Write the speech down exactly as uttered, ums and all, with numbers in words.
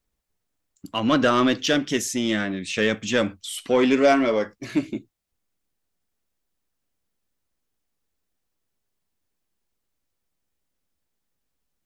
Ama devam edeceğim kesin yani. Şey yapacağım. Spoiler verme bak.